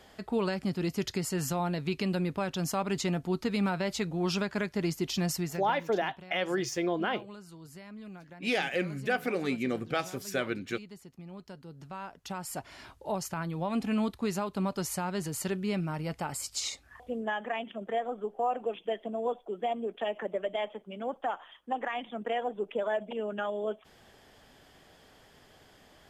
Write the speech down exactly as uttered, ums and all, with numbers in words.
U letnje turističke sezone vikendom je pojačan saobraćaj na putevima, veće gužve karakteristične su i za fly for that every single night. Yeah, and definitely, you know, the best of seven trideset minuta do dva časa. O stanju u ovom trenutku iz Automoto Saveza Srbije Marija Tasić. Na graničnom prelazu Horgoš, gde se na ulasku u zemlju čeka devedeset minuta, na graničnom prelazu Kelebiju na ulasku